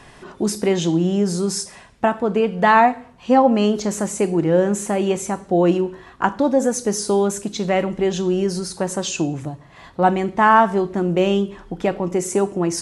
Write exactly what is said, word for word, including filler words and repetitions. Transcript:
os prejuízos, para poder dar realmente essa segurança e esse apoio a todas as pessoas que tiveram prejuízos com essa chuva. Lamentável também o que aconteceu com a